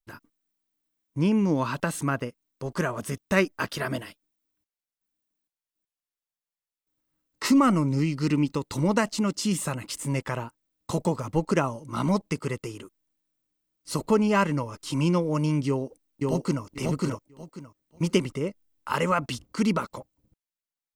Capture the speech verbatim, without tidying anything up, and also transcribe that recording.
だ。任務を果たすまで僕らは絶対諦めない。クマのぬいぐるみと友達の小さなキツネからココが僕らを守ってくれている。そこにあるのは君のお人形、僕の手袋。見てみて、あれはびっくり箱。